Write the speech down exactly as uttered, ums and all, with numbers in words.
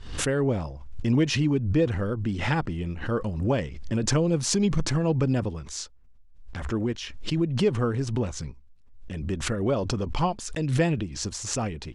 farewell, in which he would bid her be happy in her own way, in a tone of semi-paternal benevolence, after which he would give her his blessing, and bid farewell to the pomps and vanities of society.